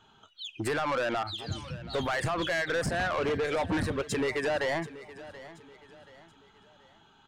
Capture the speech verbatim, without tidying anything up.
जिला मुरैना। तो भाई साहब का एड्रेस है और ये देख लो अपने से बच्चे लेके जा रहे हैं।